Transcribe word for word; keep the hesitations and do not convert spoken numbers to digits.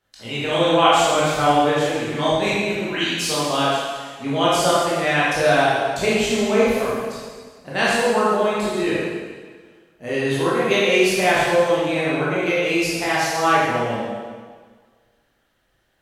And you can only watch so much television. You can only read so much. You want something that uh, takes you away from it. And that's what we're going to do. Is we're going to get Ace Cast rolling again, and we're going to get Ace Cast Live rolling.